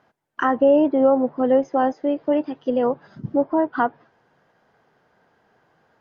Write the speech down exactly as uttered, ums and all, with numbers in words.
আগেয়ে দুয়ো মুখলৈ চোৱা-চুই কৰি থাকিলেও মুখৰ ভাব